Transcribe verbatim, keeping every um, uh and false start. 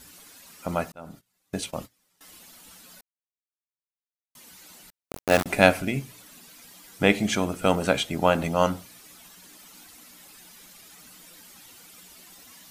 and my thumb, this one. Then carefully, making sure the film is actually winding on,